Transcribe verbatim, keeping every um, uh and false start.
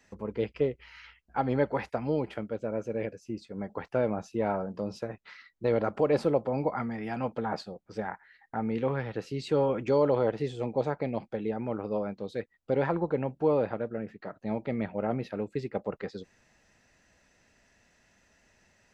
porque es que a mí me cuesta mucho empezar a hacer ejercicio, me cuesta demasiado. Entonces, de verdad, por eso lo pongo a mediano plazo. O sea, a mí los ejercicios, yo los ejercicios son cosas que nos peleamos los dos. Entonces, pero es algo que no puedo dejar de planificar. Tengo que mejorar mi salud física porque se